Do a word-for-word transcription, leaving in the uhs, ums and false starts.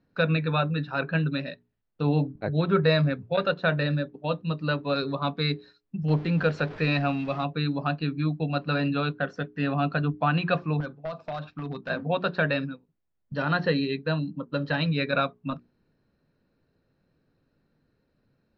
करने के बाद में झारखंड में है। तो वो वो जो डैम है बहुत अच्छा डैम है, बहुत मतलब वहाँ पे बोटिंग कर सकते हैं हम, वहाँ पे वहाँ के व्यू को मतलब एंजॉय कर सकते हैं। वहाँ का जो पानी का फ्लो है बहुत फास्ट फ्लो होता है, बहुत अच्छा डैम है वो। जाना चाहिए एकदम, मतलब जाएंगे अगर आप मतलब।